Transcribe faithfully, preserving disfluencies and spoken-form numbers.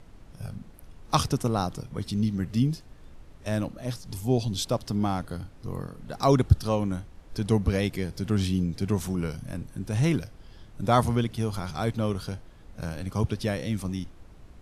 uh, achter te laten wat je niet meer dient. En om echt de volgende stap te maken door de oude patronen te doorbreken, te doorzien, te doorvoelen en, en te helen. En daarvoor wil ik je heel graag uitnodigen. Uh, en ik hoop dat jij een van die